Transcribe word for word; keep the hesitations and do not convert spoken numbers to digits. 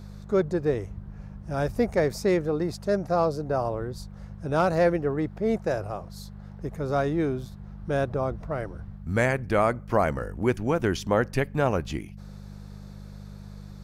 good today. And I think I've saved at least ten thousand dollars and not having to repaint that house because I used Mad Dog Primer. Mad Dog Primer with Weather Smart technology.